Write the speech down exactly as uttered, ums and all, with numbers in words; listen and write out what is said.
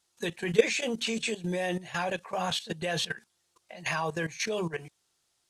The tradition teaches men how to cross the desert and how their children